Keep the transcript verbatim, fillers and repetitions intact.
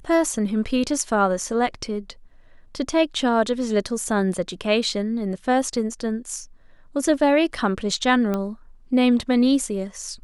person whom Peter's father selected to take charge of his little son's education in the first instance was a very accomplished general named Menesius.